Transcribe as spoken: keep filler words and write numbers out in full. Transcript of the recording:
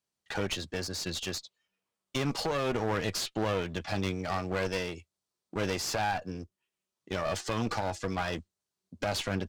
coaches' businesses just implode or explode depending on where they where they sat. And you know, a phone call from my best friend at